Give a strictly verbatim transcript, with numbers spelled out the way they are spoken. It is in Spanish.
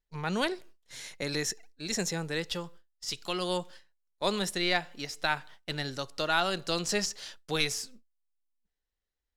Manuel. Él es licenciado en Derecho, psicólogo con maestría y está en el doctorado. Entonces, pues,